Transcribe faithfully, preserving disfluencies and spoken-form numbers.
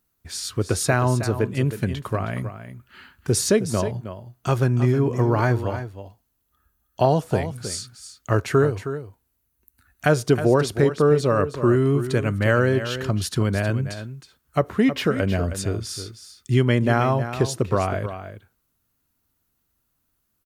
with the sounds of an infant crying, the signal of a new arrival. All things are true. As divorce papers are approved and a marriage comes to an end, a preacher announces, "You may now kiss the bride."